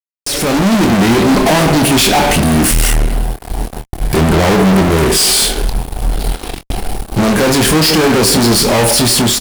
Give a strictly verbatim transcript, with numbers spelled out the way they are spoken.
das Familienleben ordentlich ablief, dem Glauben gemäß. Man kann sich vorstellen, dass dieses Aufsichtssystem